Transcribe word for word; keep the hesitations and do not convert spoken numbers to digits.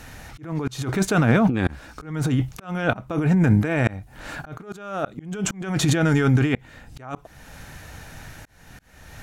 이런 걸 지적했잖아요. 네. 그러면서 입당을 압박을 했는데 아, 그러자 윤 전 총장을 지지하는 의원들이 야